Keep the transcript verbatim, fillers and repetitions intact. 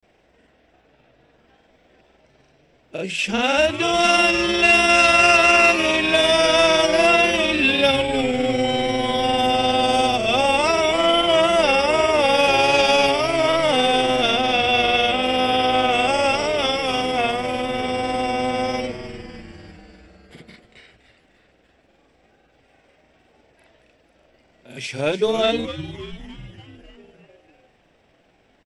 أشهد أن لا إله إلا الله أشهد أن